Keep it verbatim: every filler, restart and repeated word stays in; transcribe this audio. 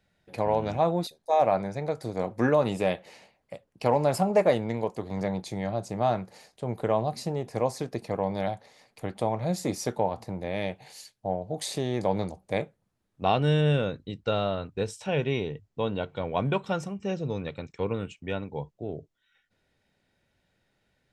결혼을 음. 하고 싶다라는 생각도 들어요. 물론 이제 에- 결혼할 상대가 있는 것도 굉장히 중요하지만 좀 그런 확신이 들었을 때 결혼을 결정을 할 수 있을 것 같은데 어, 혹시 너는 어때? 나는 일단 내 스타일이 넌 약간 완벽한 상태에서 너는 약간 결혼을 준비하는 것 같고